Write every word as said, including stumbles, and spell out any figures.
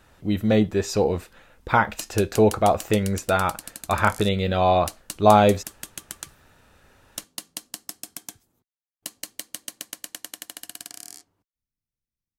We've made this sort of pact to talk about things that are happening in our lives.